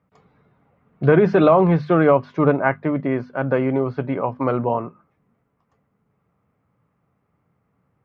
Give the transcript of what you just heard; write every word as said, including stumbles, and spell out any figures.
There is a long history of student activities at the University of Melbourne.